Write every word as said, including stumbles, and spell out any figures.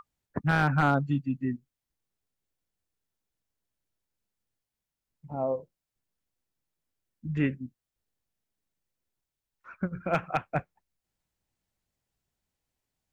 हाँ हाँ जी जी जी। हाँ जी जी।